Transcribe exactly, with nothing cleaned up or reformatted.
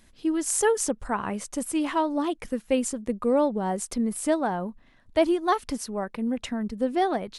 He was so surprised to see how like the face of the girl was to Masilo that he left his work and returned to the village.